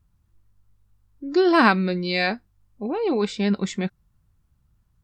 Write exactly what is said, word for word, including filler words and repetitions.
Dla mnie. Wei Wuxian uśmiech.